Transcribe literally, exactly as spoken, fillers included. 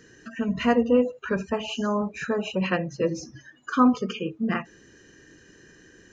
Competitive professional treasure hunters complicate matters.